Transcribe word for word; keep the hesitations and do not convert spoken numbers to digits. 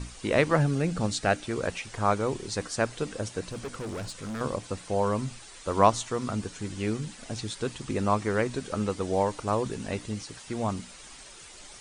The Abraham Lincoln statue at Chicago is accepted as the typical Westerner of the Forum, the Rostrum, and the Tribune, as he stood to be inaugurated under the war cloud in eighteen sixty-one.